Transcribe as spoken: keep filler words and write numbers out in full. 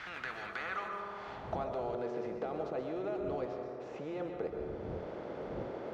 de bombero. Cuando necesitamos ayuda, no es siempre.